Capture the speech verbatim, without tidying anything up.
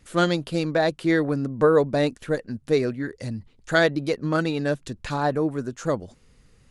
Fleming came back here when the Borough Bank threatened failure and tried to get money enough to tide over the trouble.